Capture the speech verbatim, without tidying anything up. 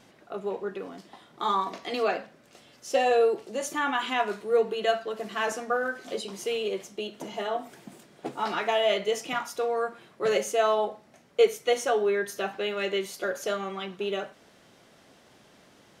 of what we're doing. Um, anyway, so this time I have a real beat up looking Heisenberg. As you can see, it's beat to hell. Um, I got it at a discount store where they sell, it's they sell weird stuff, but anyway, they just start selling like beat up